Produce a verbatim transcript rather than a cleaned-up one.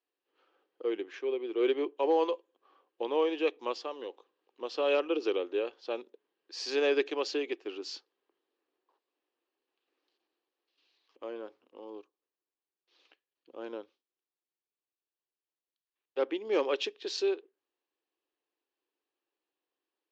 Öyle bir şey olabilir. Öyle bir ama onu ona oynayacak masam yok. Masa ayarlarız herhalde ya. Sen sizin evdeki masayı getiririz. Aynen, olur. Aynen. Ya bilmiyorum açıkçası